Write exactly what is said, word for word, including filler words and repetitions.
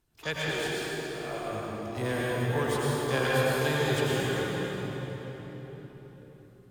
catches uh, and of course as